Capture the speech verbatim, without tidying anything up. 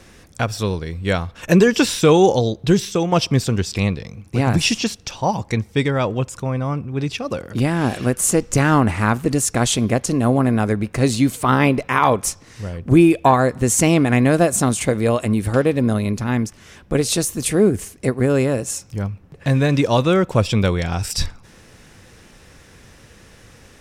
Absolutely, yeah. And there's just so there's so much misunderstanding. Like, yeah, we should just talk and figure out what's going on with each other. Yeah, let's sit down, have the discussion, get to know one another, because you find out right. we are the same. And I know that sounds trivial, and you've heard it a million times, but it's just the truth. It really is. Yeah. And then the other question that we asked